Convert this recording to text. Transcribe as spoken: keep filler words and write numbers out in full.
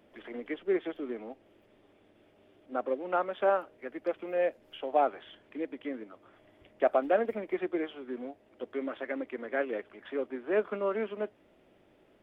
τις τεχνικές υπηρεσίες του Δήμου να προβούν άμεσα, γιατί πέφτουν σοβάδες και είναι επικίνδυνο. Και απαντάνε οι τεχνικές υπηρεσίες του Δήμου, το οποίο μας έκανε και μεγάλη έκπληξη, ότι δεν γνωρίζουν